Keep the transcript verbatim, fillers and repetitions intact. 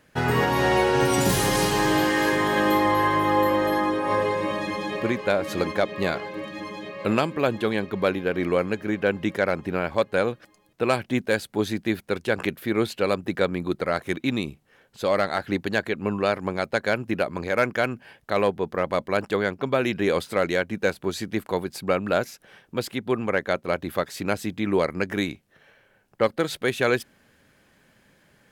Berita selengkapnya. Enam pelancong yang kembali dari luar negeri dan di karantina hotel telah dites positif terjangkit virus dalam tiga minggu terakhir ini. Seorang ahli penyakit menular mengatakan tidak mengherankan kalau beberapa pelancong yang kembali dari Australia dites positif covid sembilan belas meskipun mereka telah divaksinasi di luar negeri. Dokter spesialis